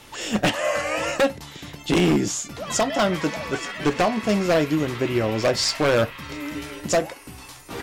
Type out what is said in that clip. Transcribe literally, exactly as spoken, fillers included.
Jeez. Sometimes the, the, the dumb things that I do in videos, I swear. It's like,